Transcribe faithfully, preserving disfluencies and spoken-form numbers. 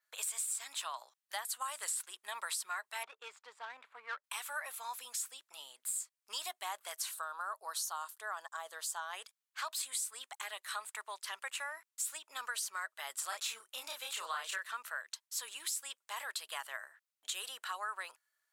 is essential. That's why the Sleep Number Smart Bed is designed for your ever-evolving sleep needs. Need a bed that's firmer or softer on either side? Helps you sleep at a comfortable temperature? Sleep Number Smart Beds let you individualize your comfort, so you sleep better together. J D Power rank